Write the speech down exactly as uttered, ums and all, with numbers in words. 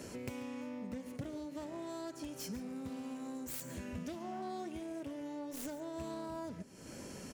by wprowadzić nas do Jerozolimy.